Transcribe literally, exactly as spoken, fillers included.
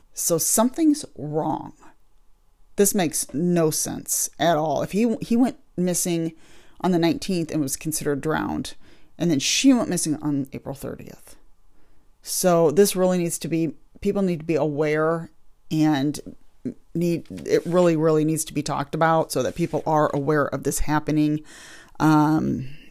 So something's wrong. This makes no sense at all. If he he went missing on the nineteenth and was considered drowned, and then she went missing on April thirtieth. So this really needs to be, people need to be aware, and need, it really, really needs to be talked about so that people are aware of this happening. Um,